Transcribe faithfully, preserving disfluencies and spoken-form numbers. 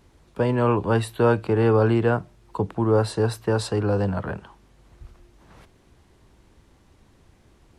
Espainol gaiztoak ere balira, kopurua zehaztea zaila den arren.